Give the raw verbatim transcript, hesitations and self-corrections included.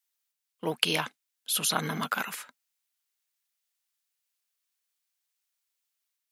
Lukija Susanna Makarov.